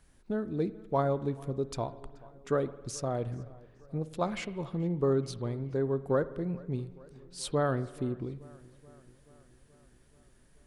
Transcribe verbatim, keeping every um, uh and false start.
Nert leaped wildly for the top, Drake beside him. In the flash of a hummingbird's wing, they were gripping me, swearing feebly.